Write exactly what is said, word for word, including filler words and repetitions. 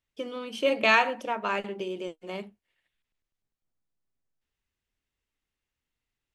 que não enxergaram o trabalho dele, né?